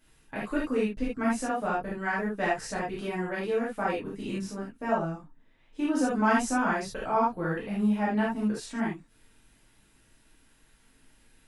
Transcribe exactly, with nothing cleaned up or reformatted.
I quickly picked myself up, and rather vexed, I began a regular fight with the insolent fellow. He was of my size, but awkward, and he had nothing but strength.